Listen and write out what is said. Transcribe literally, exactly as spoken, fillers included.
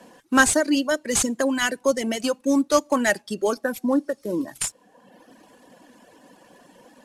Más arriba presenta un arco de medio punto con arquivoltas muy pequeñas.